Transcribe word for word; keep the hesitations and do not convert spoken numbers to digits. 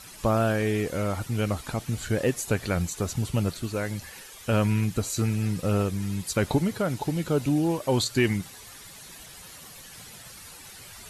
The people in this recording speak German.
bei, äh, hatten wir noch Karten für Elsterglanz. Das muss man dazu sagen. Ähm, das sind ähm, zwei Komiker, ein Komiker-Duo aus dem